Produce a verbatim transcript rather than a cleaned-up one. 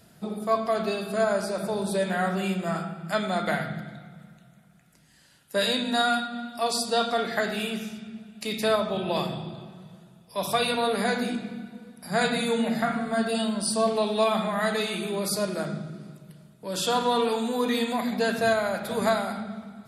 فقد فاز فوزا عظيما. أما بعد، فإن أصدق الحديث كتاب الله، وخير الهدي هدي محمد صلى الله عليه وسلم، وشر الأمور محدثاتها،